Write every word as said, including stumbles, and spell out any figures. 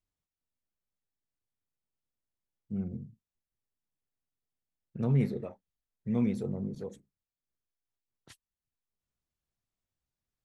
うん。飲み水だ。飲み水、飲み水。